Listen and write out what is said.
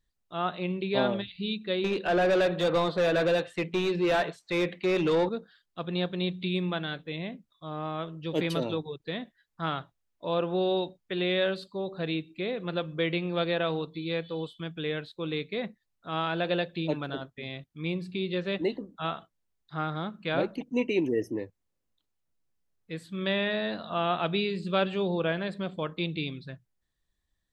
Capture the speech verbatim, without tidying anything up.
आ, India में हाँ। ही कई अलग अलग जगहों से, अलग अलग सिटीज या स्टेट के लोग अपनी अपनी टीम बनाते हैं, आ, जो फेमस अच्छा। लोग होते हैं। हाँ। और वो प्लेयर्स को खरीद के, मतलब बिडिंग वगैरह होती है तो उसमें प्लेयर्स को लेके अलग अलग टीम अच्छा बनाते अच्छा। हैं, मींस कि जैसे नहीं तो आ, हाँ हाँ, क्या? भाई कितनी टीम्स है इसमें? इसमें आ, अभी इस बार जो हो रहा है ना, इसमें फोर्टीन टीम्स हैं।